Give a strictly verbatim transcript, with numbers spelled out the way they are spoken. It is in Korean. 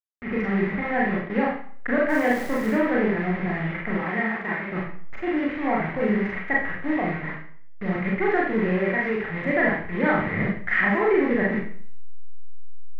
그게 저희 생각이었고요. 그렇다면 또 부정적인 방향보다는 또 완화하지 않아서 책임이 필요하고 이걸 살짝 바꾼 겁니다. 어, 대표적인 게 사실 경제가 났고요. 가성비 우리가